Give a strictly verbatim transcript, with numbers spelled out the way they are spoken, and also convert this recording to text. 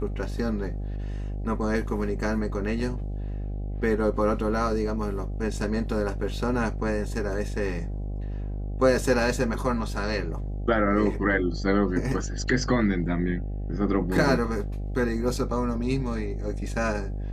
frustración de no poder comunicarme con ellos, pero por otro lado, digamos, los pensamientos de las personas pueden ser a veces puede ser a veces mejor no saberlo. Claro, algo eh, cruel, es algo que, pues, es que esconden también, es otro punto. Claro, peligroso para uno mismo y o quizás